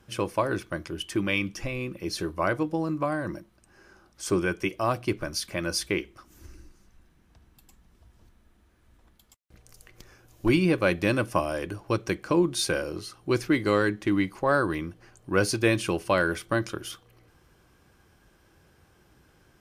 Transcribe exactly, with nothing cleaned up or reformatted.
fire sprinklers to maintain a survivable environment so that the occupants can escape. We have identified what the code says with regard to requiring residential fire sprinklers.